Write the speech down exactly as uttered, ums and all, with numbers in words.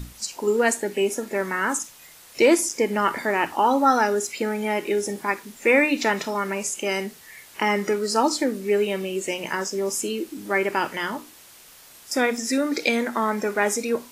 glue as the base of their mask. This did not hurt at all while I was peeling it. It was in fact very gentle on my skin, and the results are really amazing, as you'll see right about now. So I've zoomed in on the residue